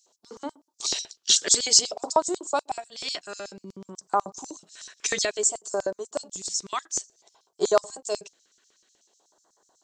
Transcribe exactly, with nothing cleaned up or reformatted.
J'ai entendu une fois parler euh, à un cours qu'il y avait cette euh, méthode du SMART. Et en fait, euh,